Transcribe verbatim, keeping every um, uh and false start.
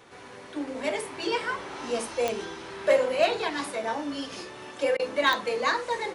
Tu mujer es vieja y estéril, pero de ella nacerá un hijo que vendrá delante del